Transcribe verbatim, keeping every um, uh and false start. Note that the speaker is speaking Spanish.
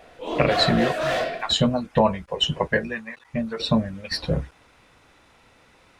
Recibió una nominación al Tony por su papel de Nell Henderson en "Mister